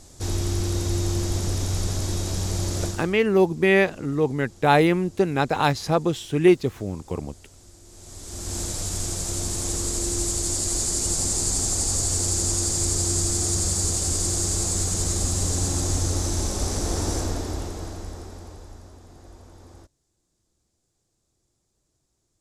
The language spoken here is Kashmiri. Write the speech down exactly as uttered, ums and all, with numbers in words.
اَمے لوٚگ مےٚ لوٚگ مےٚ ٹایم تہٕ نتہٕ آسہٕ ہا بہٕ سُلے ژےٚ فون کوٚرمُت۔